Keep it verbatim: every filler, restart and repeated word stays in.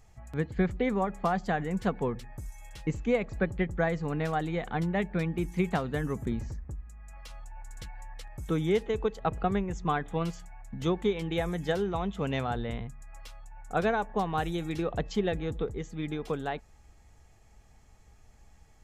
With fifty watt fast charging support. इसकी expected price होने वाली है under twenty three thousand rupees. तो ये थे कुछ अपकमिंग स्मार्टफोन्स जो कि इंडिया में जल्द लॉन्च होने वाले हैं। अगर आपको हमारी ये वीडियो अच्छी लगी हो तो इस वीडियो को लाइक